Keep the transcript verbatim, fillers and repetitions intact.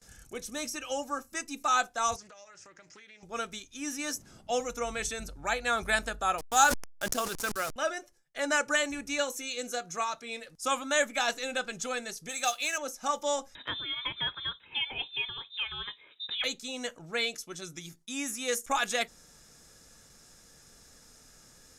which makes it over fifty-five thousand dollars for completing one of the easiest overthrow missions right now in Grand Theft Auto five until December eleventh. And that brand new D L C ends up dropping. So from there, if you guys ended up enjoying this video and it was helpful, Breaking Ranks, which is the easiest project